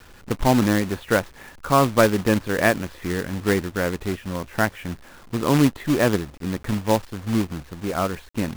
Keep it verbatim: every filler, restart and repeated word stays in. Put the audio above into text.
The pulmonary distress caused by the denser atmosphere and greater gravitational attraction was only too evident in the convulsive movements of the outer skin,